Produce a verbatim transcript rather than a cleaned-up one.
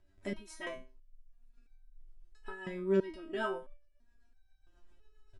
Then he said, I really don't know.